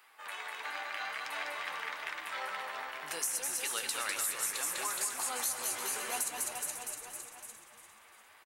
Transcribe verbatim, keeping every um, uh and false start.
The circulatory system works closely with the rest of